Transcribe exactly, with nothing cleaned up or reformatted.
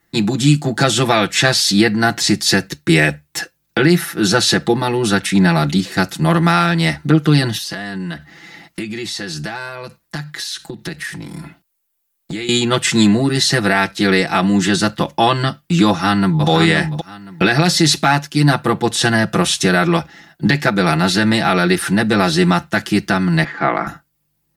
Budík ukazoval čas jedna třicet pět. Liv zase pomalu začínala dýchat normálně. Byl to jen sen, i když se zdál tak skutečný. Její noční můry se vrátily a může za to on, Johann Boje. Lehla si zpátky na propocené prostěradlo. Deka byla na zemi, ale Liv nebyla zima, tak ji tam nechala.